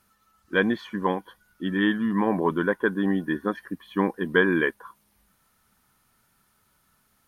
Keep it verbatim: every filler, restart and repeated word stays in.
L'année suivante, il est élu membre de l'Académie des inscriptions et belles-lettres.